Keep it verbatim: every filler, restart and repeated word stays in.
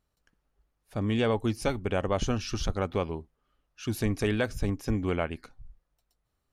Familia bakoitzak bere arbasoen su sakratua du, su-zaintzaileak zaintzen duelarik.